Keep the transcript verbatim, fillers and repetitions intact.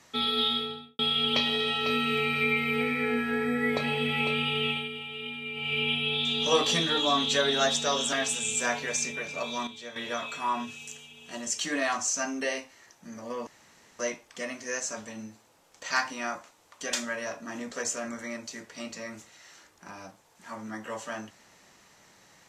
Hello Kindred Longevity Lifestyle Designers, this is Zach here, secrets of longevity dot com, and it's Q and A on Sunday. I'm a little late getting to this. I've been packing up, getting ready at my new place that I'm moving into, painting, uh, helping my girlfriend